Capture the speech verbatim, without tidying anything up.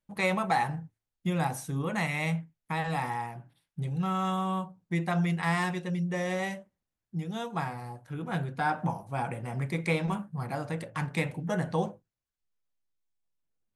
kem á bạn, như là sữa nè, hay là những ờ, vitamin A, vitamin D, những ờ, mà thứ mà người ta bỏ vào để làm nên cái kem á. Ngoài ra tôi thấy cái ăn kem cũng rất là tốt.